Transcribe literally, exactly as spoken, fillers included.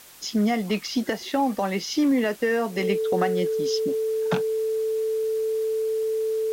signal d'excitation dans les simulateurs d'électromagnétisme.